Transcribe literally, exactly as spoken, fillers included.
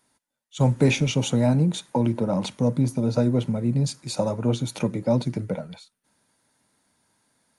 Són peixos oceànics o litorals propis de les aigües marines i salabroses tropicals i temperades.